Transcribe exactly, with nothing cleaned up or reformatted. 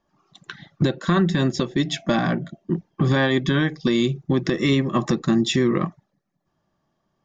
The contents of each bag vary directly with the aim of the conjurer.